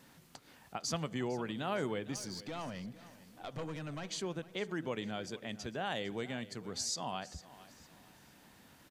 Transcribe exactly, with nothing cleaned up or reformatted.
Uh, some of you already know where this is going, uh, but we're going to make sure that everybody knows it. And today we're going to recite